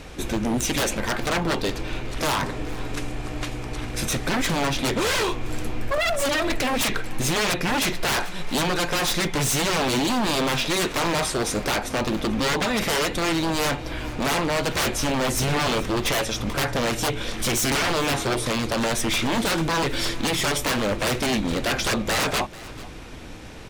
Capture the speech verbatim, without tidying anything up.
Интересно, как это работает? Так. Кстати, ключик мы нашли. Зеленый ключик! Зеленый ключик, так. И мы как раз шли по зеленой линии и нашли там насосы. Так, смотри, тут голубая и фиолетовая линия. Нам надо пойти на зеленую, получается, чтобы как-то найти те зеленые насосы. Они там и освещены так были, и все остальное по этой линии. Так что давай по...